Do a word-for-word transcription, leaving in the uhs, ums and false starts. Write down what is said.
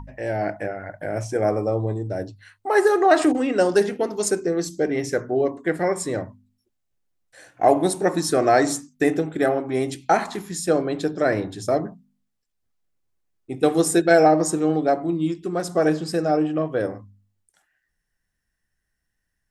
É a, é a, é a cilada da humanidade. Mas eu não acho ruim, não, desde quando você tem uma experiência boa, porque fala assim, ó. Alguns profissionais tentam criar um ambiente artificialmente atraente, sabe? Então você vai lá, você vê um lugar bonito, mas parece um cenário de novela.